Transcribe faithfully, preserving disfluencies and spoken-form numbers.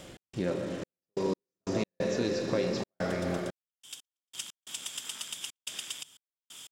Yeah. So something like that. So it's quite inspiring.